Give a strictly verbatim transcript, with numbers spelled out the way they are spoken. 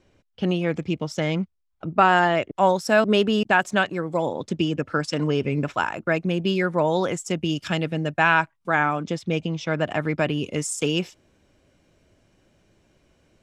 can you hear the people saying? But also maybe that's not your role to be the person waving the flag, right? Maybe your role is to be kind of in the background, just making sure that everybody is safe.